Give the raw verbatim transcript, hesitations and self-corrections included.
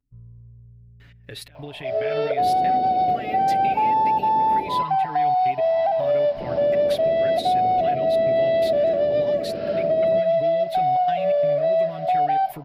Establish a battery assembly plant and increase Ontario-made auto part exports. And the plan also involves a long-standing government goal to mine in Northern Ontario for